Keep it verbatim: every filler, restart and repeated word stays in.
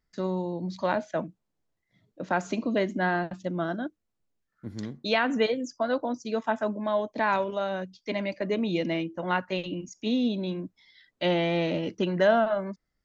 musculação. Eu faço cinco vezes na semana. Uhum. E às vezes, quando eu consigo, eu faço alguma outra aula que tem na minha academia, né? Então lá tem spinning, é, tem dança,